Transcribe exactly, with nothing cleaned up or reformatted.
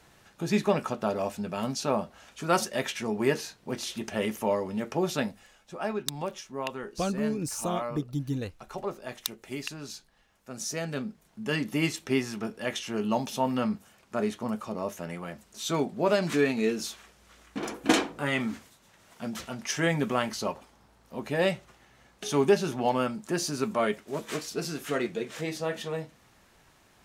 because he's going to cut that off in the bandsaw. So that's extra weight which you pay for when you're posting. So I would much rather send Carl a couple of extra pieces than send him the, these pieces with extra lumps on them that he's going to cut off anyway. So what I'm doing is I'm I'm I'm truing the blanks up. Okay, so this is one of them. This is about what? What's this is a fairly big piece actually.